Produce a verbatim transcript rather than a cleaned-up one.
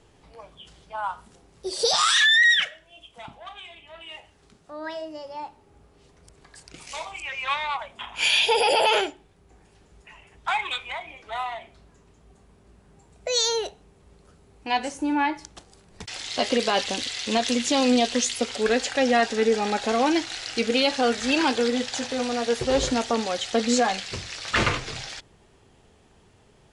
Ja. Oi, oi, oi. Oi, oi, oi. Ай, ай, ай, ай. Надо снимать. Так, ребята, на плите у меня тушится курочка. Я отварила макароны. И приехал Дима, говорит, что-то ему надо срочно помочь. Побежали.